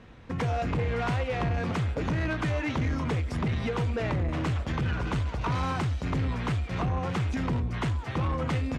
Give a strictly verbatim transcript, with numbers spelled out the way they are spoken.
Here I am, a little bit of you makes me your man. I do, all do, falling